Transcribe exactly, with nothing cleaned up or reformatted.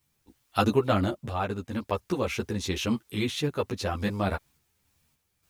അതുകൊണ്ടാണ് ഭാരതത്തിന് പത്തു വർഷത്തിന് ശേഷം ഏഷ്യാ കപ്പ് ചാമ്പ്യന്മാരാ